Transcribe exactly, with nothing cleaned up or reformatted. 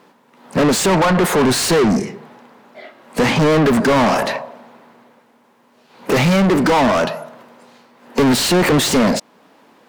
And it's so wonderful to see the hand of God. The hand of God in the circumstance